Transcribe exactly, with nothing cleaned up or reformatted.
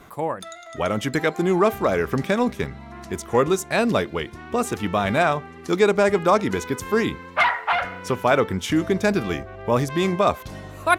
cord. Why don't you pick up the new Rough Rider from Kennelkin? It's cordless and lightweight. Plus, if you buy now, you'll get a bag of doggy biscuits free. So Fido can chew contentedly while he's being buffed.